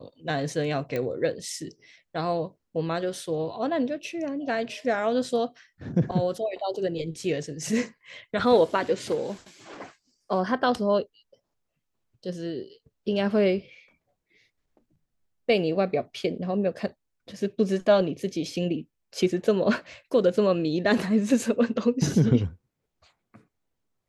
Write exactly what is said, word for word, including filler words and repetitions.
男生要给我认识，然后我妈就说哦那你就去啊，你赶快去啊，然后就说哦我终于到这个年纪了是不是？然后我爸就说哦他到时候就是应该会被你外表骗，然后没有看，就是不知道你自己心里其实这么过得这么糜烂还是什么东西。